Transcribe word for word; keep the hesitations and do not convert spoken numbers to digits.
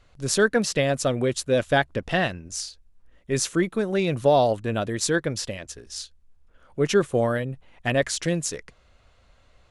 The circumstance on which the effect depends is frequently involved in other circumstances, which are foreign and extrinsic.